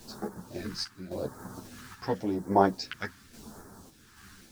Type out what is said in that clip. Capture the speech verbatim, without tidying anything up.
and you know, it probably might